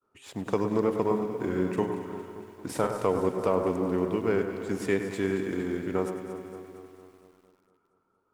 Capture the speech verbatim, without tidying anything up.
Şimdi kadınlara falan e, çok sert davran- davranılıyordu ve cinsiyetçi e, biraz